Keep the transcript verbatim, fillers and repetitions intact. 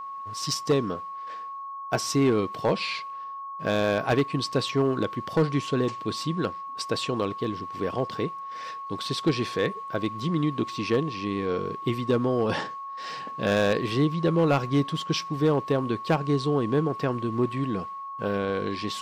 système assez euh, proche, euh, avec une station la plus proche du soleil possible, station dans laquelle je pouvais rentrer. Donc c'est ce que j'ai fait. Avec dix minutes d'oxygène, j'ai euh, évidemment... Euh, Euh, j'ai évidemment largué tout ce que je pouvais en termes de cargaison et même en termes de modules. Euh, j'ai